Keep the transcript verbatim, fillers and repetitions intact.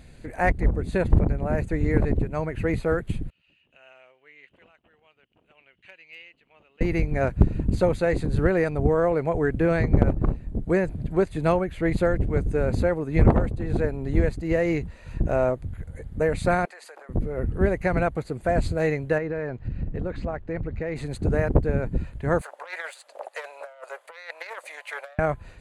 Active participant in the last three years in genomics research. Uh, we feel like we're one of the, on the cutting edge and one of the leading uh, associations really in the world in what we're doing uh, with with genomics research with uh, several of the universities and the U S D A. Uh, they're scientists that are really coming up with some fascinating data, and it looks like the implications to that uh, to her for breeders in uh, the very near future now